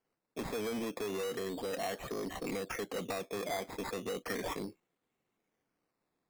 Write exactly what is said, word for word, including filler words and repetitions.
The cylindrical rotors are actually symmetric about the axis of rotation.